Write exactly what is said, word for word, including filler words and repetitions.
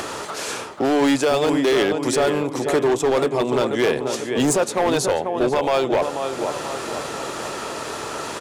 우 의장은 내일 부산 국회 도서관을 방문한 뒤에 인사 차원에서 봉화마을과